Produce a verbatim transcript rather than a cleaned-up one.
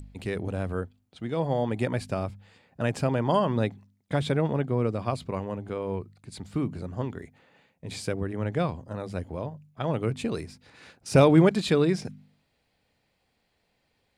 get whatever. So we go home, I get my stuff, and I tell my mom, like, gosh, I don't want to go to the hospital. I want to go get some food because I'm hungry. And she said, where do you want to go? And I was like, well, I want to go to Chili's. So we went to Chili's.